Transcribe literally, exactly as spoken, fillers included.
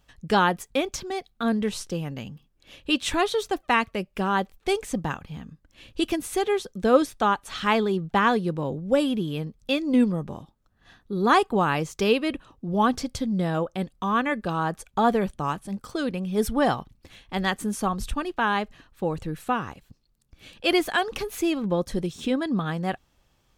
God's intimate understanding. He treasures the fact that God thinks about him. He considers those thoughts highly valuable, weighty, and innumerable. Likewise, David wanted to know and honor God's other thoughts, including his will. And that's in Psalms twenty-five, four through five. It is inconceivable to the human mind that